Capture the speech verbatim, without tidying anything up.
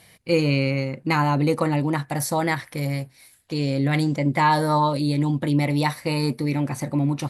Eh, nada, hablé con algunas personas que, que lo han intentado y en un primer viaje tuvieron que hacer como muchos